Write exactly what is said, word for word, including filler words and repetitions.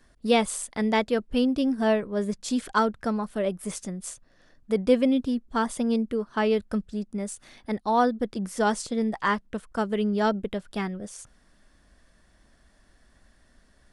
Yes, and that your painting her was the chief outcome of her existence, the divinity passing into higher completeness and all but exhausted in the act of covering your bit of canvas.